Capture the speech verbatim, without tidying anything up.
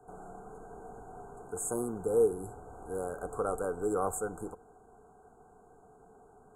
the same day that I put out that video, all of a sudden people